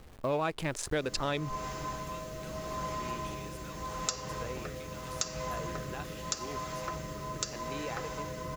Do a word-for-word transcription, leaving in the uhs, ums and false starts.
Oh, I can't spare the time.